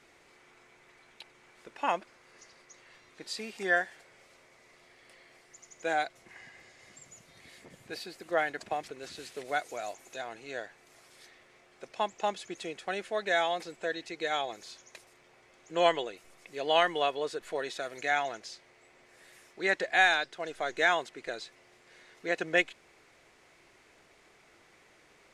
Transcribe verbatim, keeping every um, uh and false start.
the pump, you can see here that this is the grinder pump and this is the wet well down here. The pump pumps between twenty-four gallons and thirty-two gallons. Normally, the alarm level is at forty-seven gallons. We had to add twenty-five gallons because we had to make